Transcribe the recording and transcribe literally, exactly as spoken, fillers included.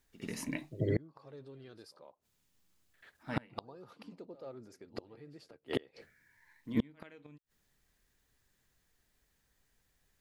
ですね。ニューカレドニアですか。はい。名前は聞いたことあるんですけど、どの辺でしたっけ？ニューカレドニア